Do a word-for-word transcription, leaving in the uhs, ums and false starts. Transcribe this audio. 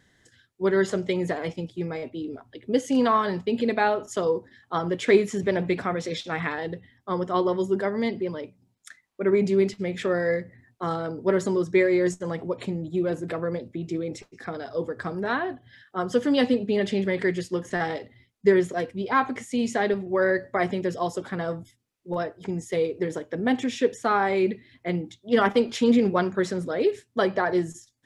what are some things that I think you might be like missing on and thinking about? So um, the trades has been a big conversation I had um, with all levels of the government, being like, what are we doing to make sure, um, what are some of those barriers, and like what can you as the government be doing to kind of overcome that? Um, so for me, I think being a change maker just looks at, there's like the advocacy side of work, but I think there's also kind of what you can say, there's like the mentorship side. And, you know, I think changing one person's life, like that is